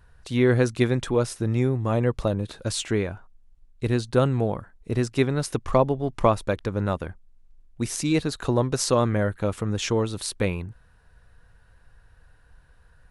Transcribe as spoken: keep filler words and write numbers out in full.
The year has given to us the new minor planet, Astrea. It has done more. It has given us the probable prospect of another. We see it as Columbus saw America from the shores of Spain.